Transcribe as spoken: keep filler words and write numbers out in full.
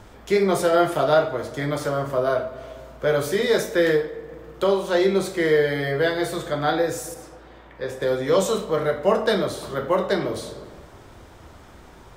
¿Quién no se va a enfadar? Pues, ¿quién no se va a enfadar? Pero sí, este, todos ahí los que vean esos canales este, odiosos, pues repórtenlos, repórtenlos.